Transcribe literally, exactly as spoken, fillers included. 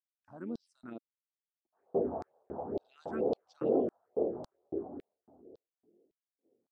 धर्म सनातन राजा के चारों